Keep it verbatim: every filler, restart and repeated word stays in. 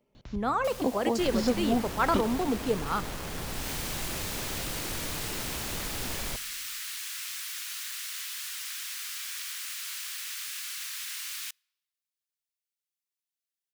நாளைக்கு பரீட்சையை வச்சுட்டு இப்ப படம் ரொம்ப முக்கியமா?